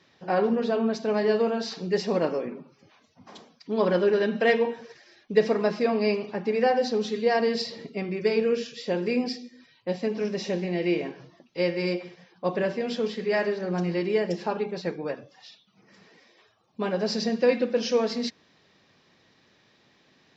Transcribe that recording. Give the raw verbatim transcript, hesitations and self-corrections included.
alumnos e alumnas traballadoras dese obradoiro. Un obradoiro de emprego de formación en actividades auxiliares en viveiros, xardíns e centros de xardinería e de operacións auxiliares de albañilería de fábricas e cubertas. Bueno, das sesenta e oito persoas inscritas,